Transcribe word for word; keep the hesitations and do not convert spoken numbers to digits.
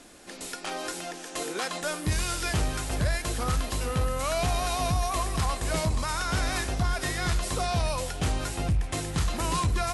Let the music take control of your mind, body, and soul. Move your